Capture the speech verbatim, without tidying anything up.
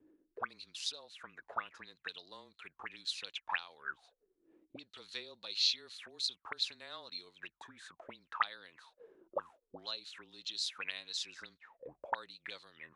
coming himself from the continent that alone could produce such powers. He had prevailed by sheer force of personality over the two supreme tyrants of life, religious fanaticism, and party government.